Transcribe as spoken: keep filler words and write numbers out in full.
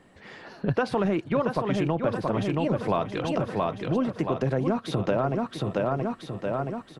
Tässä oli hei, Jonfa kysyi nopeasti tämmöisen inflaatiosta. Voisitteko tehdä jakson tai aina jakson tai aina jakson tai aina jakson